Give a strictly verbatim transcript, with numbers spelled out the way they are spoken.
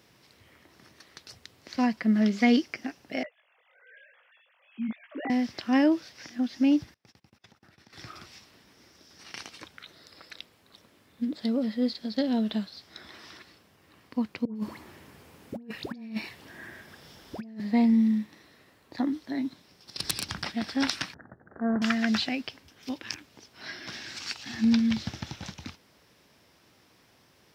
It's like a mosaic, that bit. Uh, tiles, you know what I mean? Doesn't say what this is, does it? Oh, it does. Bottle. Then something. Better. Oh, my hand's shaking. Four pounds. Um.